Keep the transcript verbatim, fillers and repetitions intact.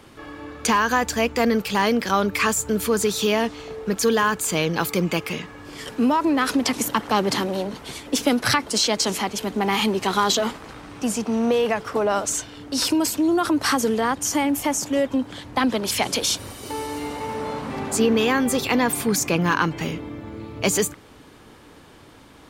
Tara trägt einen kleinen grauen Kasten vor sich her mit Solarzellen auf dem Deckel. Morgen Nachmittag ist Abgabetermin. Ich bin praktisch jetzt schon fertig mit meiner Handygarage. Die sieht mega cool aus. Ich muss nur noch ein paar Solarzellen festlöten, dann bin ich fertig. Sie nähern sich einer Fußgängerampel. Es ist